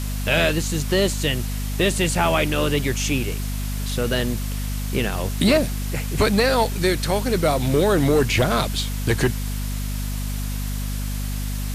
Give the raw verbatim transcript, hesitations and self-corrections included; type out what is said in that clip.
uh, this is this, and this is how I know that you're cheating. So then, you know. Yeah, but now they're talking about more and more jobs that could